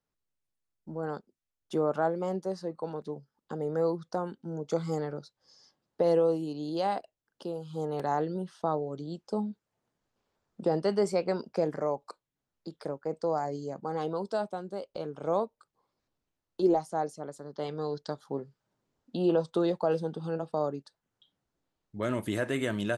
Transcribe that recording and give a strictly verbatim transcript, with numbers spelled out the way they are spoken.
Bueno, yo realmente soy como tú. A mí me gustan muchos géneros, pero diría que en general mi favorito, yo antes decía que, que el rock, y creo que todavía. Bueno, a mí me gusta bastante el rock y la salsa, la salsa también me gusta full. ¿Y los tuyos, cuáles son tus géneros favoritos? Bueno, fíjate que a mí la